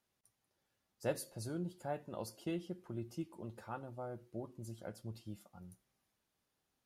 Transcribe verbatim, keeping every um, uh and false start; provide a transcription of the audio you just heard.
Selbst Persönlichkeiten aus Kirche, Politik und Karneval boten sich als Motiv an.